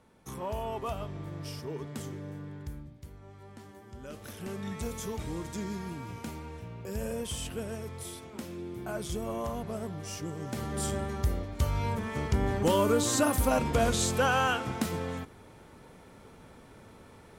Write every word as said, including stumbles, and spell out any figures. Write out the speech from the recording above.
خوابم شد لبخند تو بردی، عشقت عذابم شد. بار سفر بستم